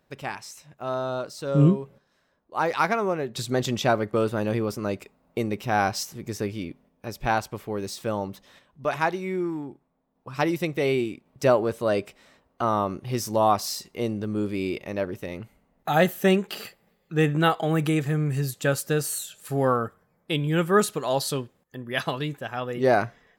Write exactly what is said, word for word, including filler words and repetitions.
the cast. Uh, so mm-hmm. I, I kind of want to just mention Chadwick Boseman. I know he wasn't like in the cast because like he has passed before this filmed. But how do you how do you think they dealt with like um, his loss in the movie and everything? I think they not only gave him his justice for in universe, but also in reality to how they yeah.